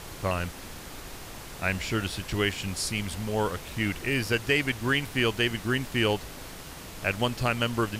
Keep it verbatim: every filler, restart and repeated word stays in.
time. I'm sure the situation seems more acute. Is that David Greenfield? David Greenfield, at one time member of the